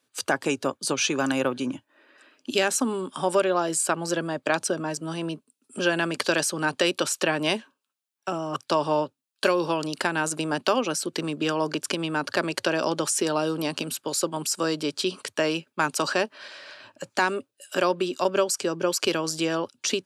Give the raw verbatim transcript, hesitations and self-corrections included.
v takejto zošívanej rodine? Ja som hovorila aj, samozrejme, pracujem aj s mnohými ženami, ktoré sú na tejto strane toho trojuholníka, nazvime to, že sú tými biologickými matkami, ktoré odosielajú nejakým spôsobom svoje deti k tej macoche. Tam robí obrovský, obrovský rozdiel, či